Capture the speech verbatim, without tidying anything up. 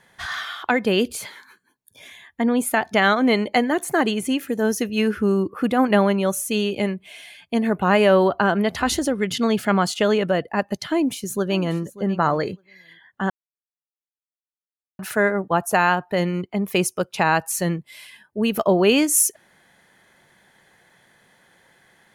our date and we sat down, and, and that's not easy for those of you who, who don't know, and you'll see in, in her bio, um, Natasha's originally from Australia, but at the time she's living in, she's living in Bali. In, um, for WhatsApp and, and Facebook chats. And we've always